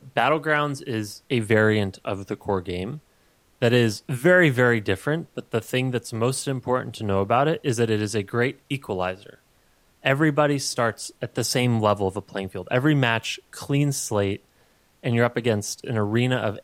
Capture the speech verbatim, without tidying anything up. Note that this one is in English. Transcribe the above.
Battlegrounds is a variant of the core game that is very, very different, but the thing that's most important to know about it is that it is a great equalizer. Everybody starts at the same level of a playing field. Every match, clean slate, and you're up against an arena of